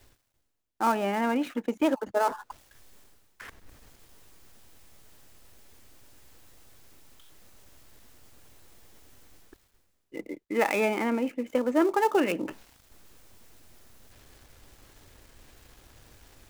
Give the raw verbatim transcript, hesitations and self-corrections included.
آه، يعني أنا ما ليش في الفسيخ بصراحة. لأ، يعني أنا ما ليش في الفسيخ، بس أنا ممكن آكل رِنجة.